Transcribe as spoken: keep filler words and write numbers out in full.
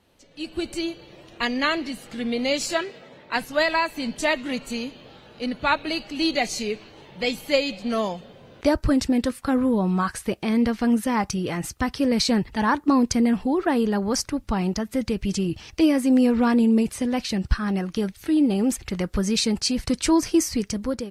Equity and non-discrimination, as well as integrity in public leadership, they said no. The appointment of Karua marks the end of anxiety and speculation that had mounted and who Raila was to appoint as the deputy. The Azimio running mate selection panel gave three names to the opposition chief to choose his suitable deputy.